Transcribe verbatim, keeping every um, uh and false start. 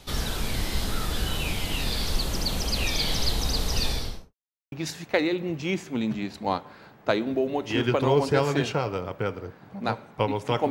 Isso ficaria lindíssimo, lindíssimo. Ó, tá aí um bom motivo para não acontecer. E ele trouxe ela lixada, a pedra, para mostrar como